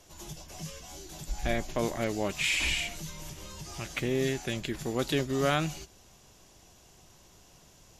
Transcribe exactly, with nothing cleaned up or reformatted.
Apple iWatch. Okay, thank you for watching everyone.